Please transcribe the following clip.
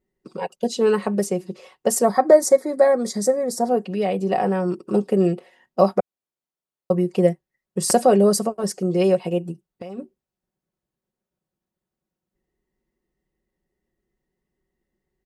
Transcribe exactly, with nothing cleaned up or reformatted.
ما اعتقدش ان انا حابه اسافر. بس لو حابه اسافر بقى مش هسافر السفر كبير عادي، لا انا ممكن اروح مع صحابي وكده. مش سفر اللي هو سفر اسكندريه والحاجات دي، فاهم؟